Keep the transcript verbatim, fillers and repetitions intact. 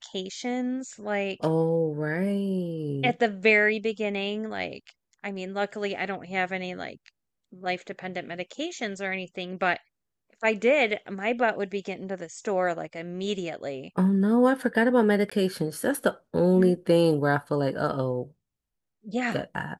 medications, like Oh, right. at the very beginning. Like, I mean, luckily I don't have any like life-dependent medications or anything, but if I did, my butt would be getting to the store like immediately. Oh no, I forgot about medications. That's the only Mhm. thing where I feel like, uh-oh, Yeah. that I,